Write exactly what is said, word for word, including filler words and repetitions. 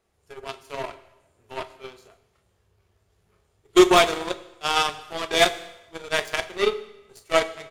to one side, and vice versa. A good way to um, find out whether that's happening, the stroke can